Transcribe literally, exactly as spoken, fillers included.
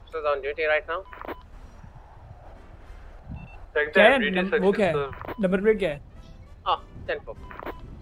Officers on duty right now. क्या है वो क्या है नंबर प्लेट क्या है? Oh, ten four.